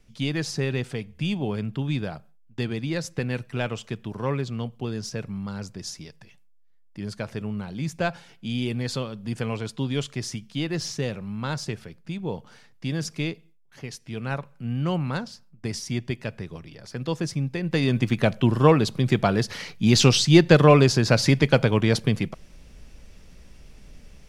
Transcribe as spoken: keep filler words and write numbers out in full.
quieres ser efectivo en tu vida, deberías tener claros que tus roles no pueden ser más de siete. Tienes que hacer una lista y en eso dicen los estudios que si quieres ser más efectivo, tienes que gestionar no más de siete categorías. Entonces intenta identificar tus roles principales y esos siete roles, esas siete categorías principales.